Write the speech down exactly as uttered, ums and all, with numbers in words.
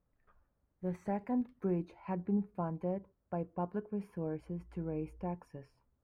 The second bridge had been funded by public resources to raise taxes.